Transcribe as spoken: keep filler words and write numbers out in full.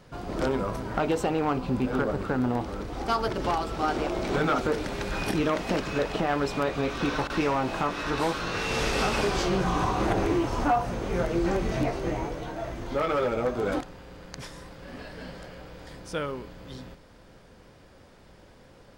You know. I guess anyone can be cri a criminal. Don't let the balls bother you. They're not. But you don't think that cameras might make people feel uncomfortable? No, no, no, don't do that. So,